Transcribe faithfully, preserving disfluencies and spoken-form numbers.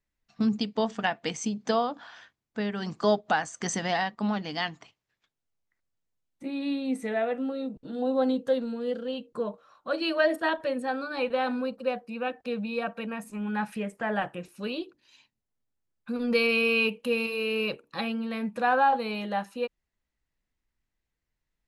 Un tipo frapecito, pero en copas, que se vea como elegante. Sí, se va a ver muy, muy bonito y muy rico. Oye, igual estaba pensando una idea muy creativa que vi apenas en una fiesta a la que fui, de que en la entrada de la fiesta